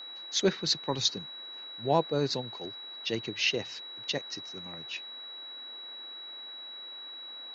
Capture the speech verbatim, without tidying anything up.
Swift was a Protestant, and Warburg's uncle, Jacob Schiff, objected to the marriage.